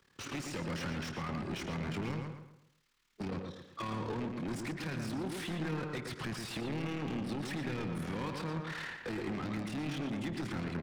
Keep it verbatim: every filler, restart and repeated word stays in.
Du sprichst ja auch wahrscheinlich Spanisch, Spanisch, oder? Ja. Und es gibt halt so viele Expressionen und so viele Wörter äh, im Argentinischen, die gibt es gar nicht